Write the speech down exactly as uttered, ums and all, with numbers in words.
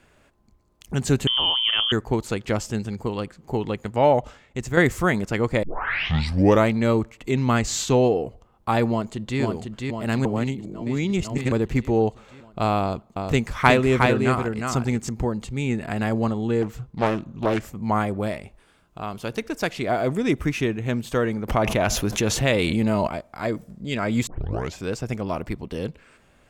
And so to hear quotes like Justin's and quote like quote like Naval, it's very freeing. It's like, okay, this is what I know in my soul I want to do, want to do. and I'm when you, when you think whether people uh, uh, think highly, think of, highly it of it or not, it's something that's important to me, and I want to live my life my way. Um, so I think that's actually, I really appreciated him starting the podcast with just, hey, you know, I, I you know, I used to for this. I think a lot of people did.